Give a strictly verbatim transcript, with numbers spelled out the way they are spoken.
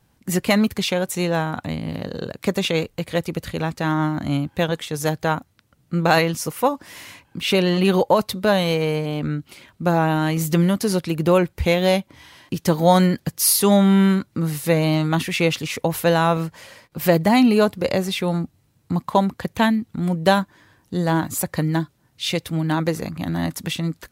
זה כן מתקשר אצלי לקטע שהקראתי בתחילת הפרק, שזה אתה בא אל סופו, של לראות ב, בהזדמנות הזאת לגדול פרא, יתרון עצום ומשהו שיש לשאוף אליו, ועדיין להיות באיזשהו מקום קטן, מודע לסכנה שתמונה בזה, כן? האצבע